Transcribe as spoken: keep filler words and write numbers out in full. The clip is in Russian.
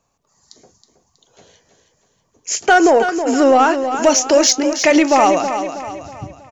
Станок зла, восточный Калевала.